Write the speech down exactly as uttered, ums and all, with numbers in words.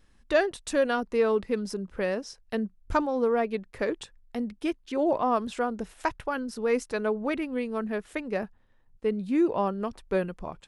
Don't turn out the old hymns and prayers, and pummel the ragged coat, and get your arms round the fat one's waist and a wedding ring on her finger, then you are not Bonaparte.